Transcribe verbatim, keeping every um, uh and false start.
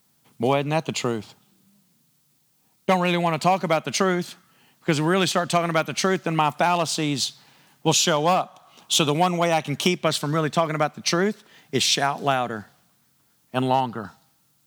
Boy, isn't that the truth? Don't really want to talk about the truth, because if we really start talking about the truth, then my fallacies will show up. So the one way I can keep us from really talking about the truth is shout louder and longer.